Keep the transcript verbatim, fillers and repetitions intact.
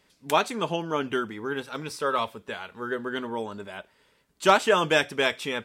Watching the home run derby, we're gonna I'm gonna start off with that. We're gonna we're gonna roll into that. Josh Allen back to back champ.